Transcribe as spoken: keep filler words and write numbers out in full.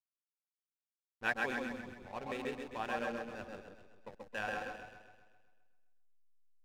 Macquarie automated finite element method. That